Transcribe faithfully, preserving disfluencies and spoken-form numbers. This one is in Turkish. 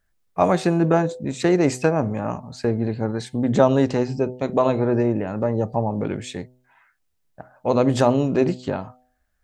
Ama şimdi ben şey de istemem ya sevgili kardeşim. Bir canlıyı tesis etmek bana göre değil yani. Ben yapamam böyle bir şey. O da bir canlı dedik ya.